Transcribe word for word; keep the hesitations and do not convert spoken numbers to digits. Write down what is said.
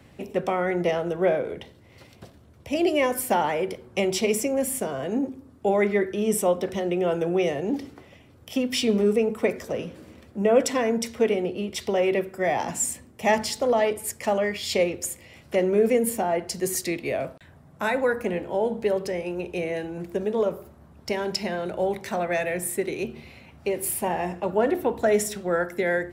the barn down the road. Painting outside and chasing the sun, or your easel depending on the wind, keeps you moving quickly. No time to put in each blade of grass. Catch the lights, color, shapes, then move inside to the studio. I work in an old building in the middle of downtown Old Colorado City. It's uh, a wonderful place to work. There are